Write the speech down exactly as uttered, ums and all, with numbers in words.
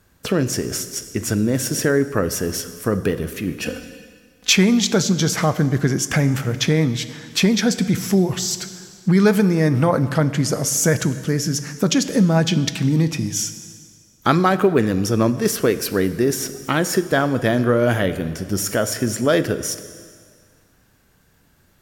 Author insists it's a necessary process for a better future. Change doesn't just happen because it's time for a change. Change has to be forced. We live in the end not in countries that are settled places, they're just imagined communities. I'm Michael Williams, and on this week's Read This, I sit down with Andrew O'Hagan to discuss his latest